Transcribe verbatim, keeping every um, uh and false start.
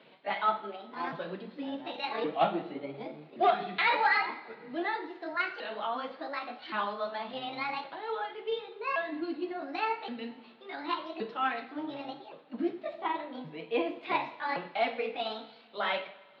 Right off of me. I'm sorry, would you please take that? Obviously they didn't. Well, I, well I, when I used to watch it, I would always put like a towel on my head, and I like, I wanted to be a nun who, you know, laughing, and, you know, had your guitar and swinging in the air. With the sodomy, it is touched on everything, like